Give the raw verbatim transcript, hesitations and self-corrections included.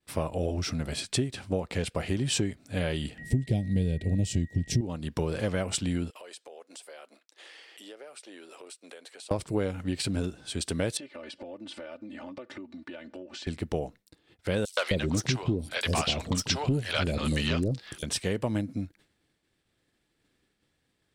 fra Aarhus Universitet, hvor Kasper Helligsø er i fuld gang med at undersøge kulturen i både erhvervslivet og i sportens verden. I erhvervslivet hos den danske softwarevirksomhed Systematic og i sportens verden i håndboldklubben Bjerringbro Silkeborg. Hvad er vinderkultur? Er det bare som kultur, eller er det noget mere? Hvordan skaber man den?